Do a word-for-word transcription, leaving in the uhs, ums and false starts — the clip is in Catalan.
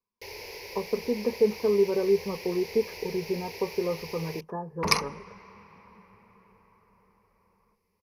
El partit defensa el liberalisme polític originat pel filòsof americà John Locke.